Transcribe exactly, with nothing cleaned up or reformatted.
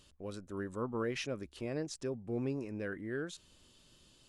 Was it the reverberation of the cannon still booming in their ears?